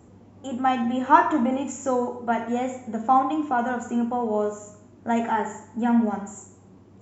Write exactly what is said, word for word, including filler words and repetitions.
It might be hard to believe so, but yes, the founding father of Singapore was like us, young ones.